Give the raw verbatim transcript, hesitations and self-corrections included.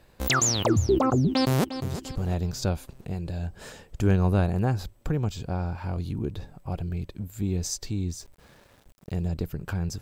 Just keep on adding stuff and uh, doing all that. And that's pretty much uh, how you would automate V S Ts and uh, different kinds of